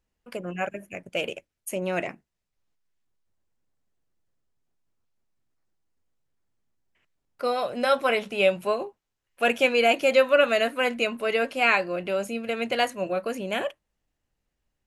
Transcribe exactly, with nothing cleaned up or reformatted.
que en una refractaria. Señora, ¿cómo? No por el tiempo, porque mira que yo por lo menos por el tiempo, ¿yo qué hago? Yo simplemente las pongo a cocinar.